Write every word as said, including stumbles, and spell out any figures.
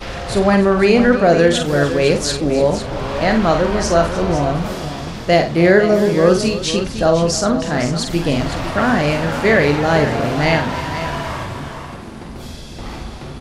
So when Marie and her brothers were away at school, and Mother was left alone, that dear little rosy-cheeked fellow sometimes began to cry in a very lively manner.